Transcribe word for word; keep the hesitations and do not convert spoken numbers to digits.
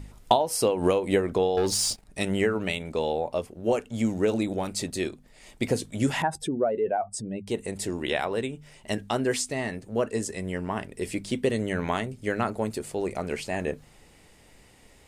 Also wrote your goals and your main goal of what you really want to do, because you have to write it out to make it into reality and understand what is in your mind. If you keep it in your mind, you're not going to fully understand it.